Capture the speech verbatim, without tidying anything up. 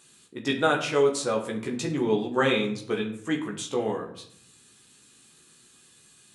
It did not show itself in continual rains, but in frequent storms.